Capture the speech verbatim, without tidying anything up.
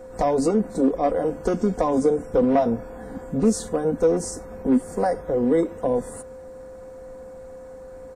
thousand to around thirty thousand per month. These rentals reflect a rate of